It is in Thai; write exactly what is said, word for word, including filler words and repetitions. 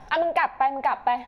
อ่ะมึงกลับไปมึงกลับไป